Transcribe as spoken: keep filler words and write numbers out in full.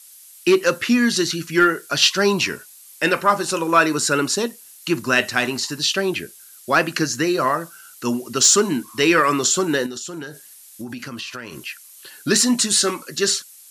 it appears as if you're a stranger. And the Prophet sallallahu alaihi wasallam said, give glad tidings to the stranger. Why? Because they are the, the sunnah, they are on the sunnah, and the sunnah will become strange. Listen to some, just